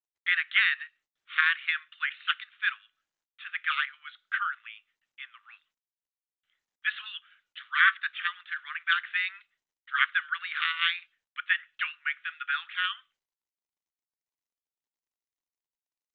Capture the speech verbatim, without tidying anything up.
and again had him play second fiddle to the guy who was currently in the role. This whole draft a talented running back thing, draft them really high, but then don't make them the bell cow?